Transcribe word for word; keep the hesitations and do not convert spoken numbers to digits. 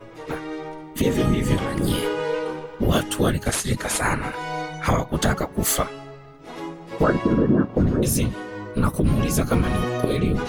Vivyo hivyo na nyie. Watu walikasirika sana, hawakutaka kufa. Walikwenda kumuuliza na kumuuliza kama ni ukweli